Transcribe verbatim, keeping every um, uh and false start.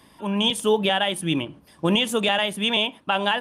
उन्नीस सौ ग्यारह ईस्वी में उन्नीस सौ ग्यारह ईस्वी में बंगाल